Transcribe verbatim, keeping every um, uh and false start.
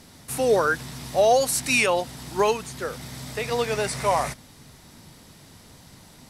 Ford all-steel Roadster. Take a look at this car.